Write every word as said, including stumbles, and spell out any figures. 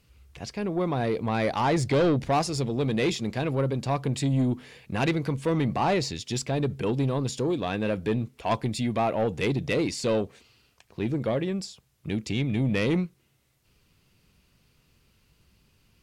that's kind of where my, my eyes go, process of elimination, and kind of what I've been talking to you, not even confirming biases, just kind of building on the storyline that I've been talking to you about all day today. So Cleveland Guardians, new team, new name.